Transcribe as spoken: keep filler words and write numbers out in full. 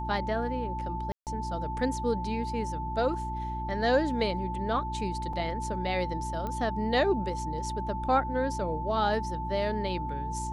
Fidelity and complacence are the principal duties of both, and those men who do not choose to dance or marry themselves have no business with the partners or wives of their neighbors.